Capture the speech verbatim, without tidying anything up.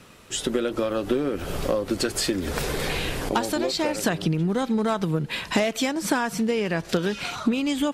Üstü belə qaradır, adı Cəçildir. Astara şəhər sakini Murad Muradovun həyətyanı sahəsində yaratdığı mini